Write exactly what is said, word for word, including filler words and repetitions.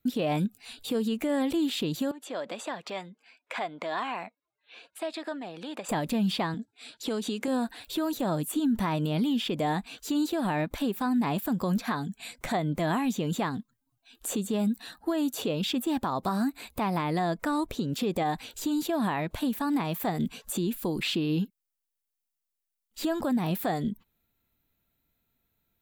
原有一个历史悠久的小镇肯德尔，在这个美丽的小镇上，有一个拥有近百年历史的婴幼儿配方奶粉工厂肯德尔营养，期间为全世界宝宝带来了高品质的婴幼儿配方奶粉及辅食。英国奶粉